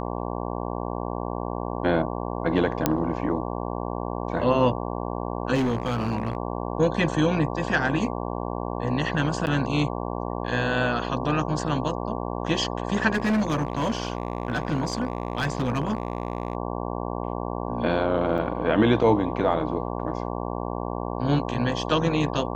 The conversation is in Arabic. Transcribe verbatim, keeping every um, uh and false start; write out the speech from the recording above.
آه، اجي لك تعمله لي في يوم سهل. اه ايوه فعلا والله. ممكن في يوم نتفق عليه ان احنا مثلا ايه، آه، احضر لك مثلا بطه كشك. في حاجه تاني ما جربتهاش في الاكل المصري وعايز تجربها؟ آه، اعمل لي طاجن كده على ذوقك مثلا. ممكن ماشي. طاجن ايه طب؟